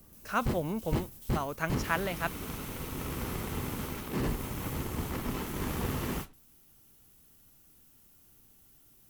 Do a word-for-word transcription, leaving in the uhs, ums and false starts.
ครับผมผมเหลาทั้งชั้นเลยครับ